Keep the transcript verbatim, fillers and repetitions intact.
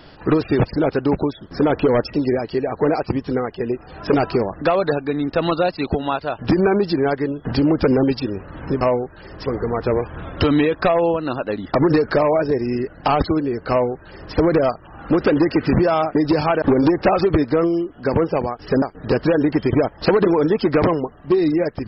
rose suna ta doko su suna kewa cikin gari a Kele, akwai na asibiti nan a Kele suna kewa. Gawa da ganin ta maza ce ko mata? Din namiji ne na gani, din mutan namiji ne. Ni bawo son ga mata ba. To me ya kawo wannan hadari? Abin da ya kawo azari aso ne ya kawo saboda motan da yake tafiya ne je hada wanda ya taso bai gan gabansa ba sana da tiran da yake tafiya saboda wanda yake gaban bai yi